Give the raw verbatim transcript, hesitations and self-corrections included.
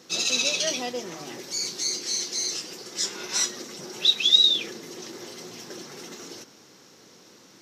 So get your head in there.